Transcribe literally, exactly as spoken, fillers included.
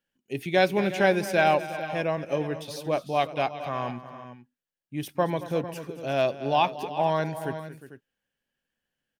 If you guys want to try this out, head on over to sweat block dot com. Use promo code uh, locked on for